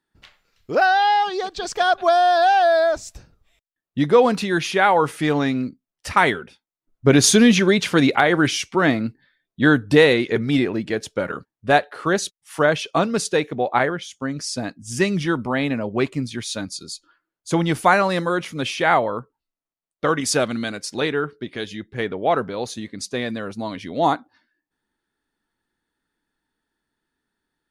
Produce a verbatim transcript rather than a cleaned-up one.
Oh, you just got west. You go into your shower feeling tired, but as soon as you reach for the Irish Spring, your day immediately gets better. That crisp, fresh, unmistakable Irish Spring scent zings your brain and awakens your senses. So when you finally emerge from the shower, thirty-seven minutes later, because you pay the water bill so you can stay in there as long as you want,